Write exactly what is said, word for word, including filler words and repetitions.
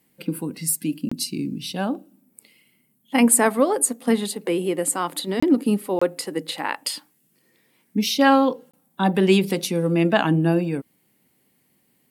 Looking forward to speaking to you, Michelle. Thanks, Avril. It's a pleasure to be here this afternoon. Looking forward to the chat. Michelle, I believe that you remember, I know you